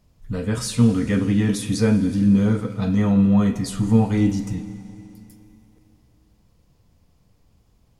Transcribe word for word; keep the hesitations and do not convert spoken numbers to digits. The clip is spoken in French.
La version de Gabrielle Suzanne de Villeneuve a néanmoins été souvent rééditée.